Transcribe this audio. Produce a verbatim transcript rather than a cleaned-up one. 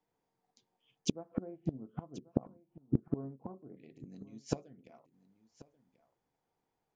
The reparation recovered from which were incorporated in the new Southern Gallery.